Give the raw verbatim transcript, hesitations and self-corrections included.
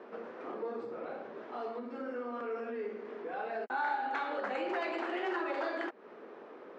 ಅನುಭವಿಸ್ತಾರೆ. ಆ ಮುಂದಿನ ದಿನಮಾನಗಳಲ್ಲಿ ಯಾರೇ ನಾವು ಧೈರ್ಯ ಆಗಿದ್ರೆ ನಾವೆಲ್ಲ